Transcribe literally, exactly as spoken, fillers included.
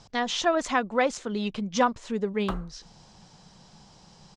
Now show us how gracefully you can jump through the rings.